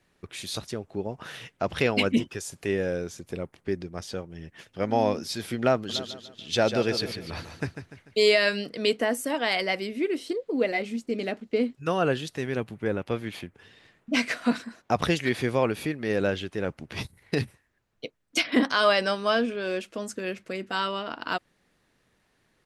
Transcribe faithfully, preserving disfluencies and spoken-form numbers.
Donc je suis sorti en courant. Après, on m'a dit que c'était euh, c'était la poupée de ma sœur, mais vraiment, ce film-là, je- je- j'ai adoré ce film-là. Mais, euh, mais ta sœur, elle avait vu le film ou elle a juste aimé la poupée? Non, elle a juste aimé la poupée, elle a pas vu le film. D'accord. Après, je lui ai fait voir le film et elle a jeté la poupée. Ah ouais, non, moi, je, je pense que je pourrais pas avoir.